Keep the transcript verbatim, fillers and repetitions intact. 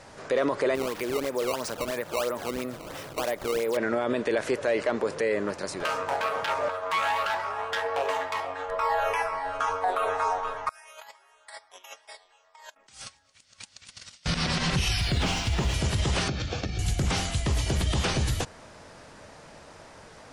Esperamos que el año que viene volvamos a tener Escuadrón Junín para que, bueno, nuevamente la fiesta del campo esté en nuestra ciudad.